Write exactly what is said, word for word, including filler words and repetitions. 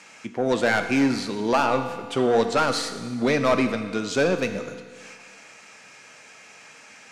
He pours out his love towards us, and we're not even deserving of it.